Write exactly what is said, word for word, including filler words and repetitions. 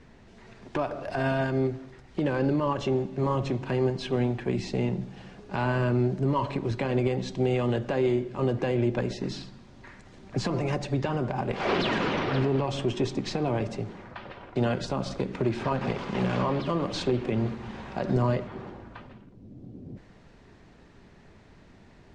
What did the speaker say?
But um, you know, and the margin, the margin payments were increasing. Um, the market was going against me on a day, on a daily basis, and something had to be done about it. And the loss was just accelerating. You know, it starts to get pretty frightening. You know, I'm, I'm not sleeping at night.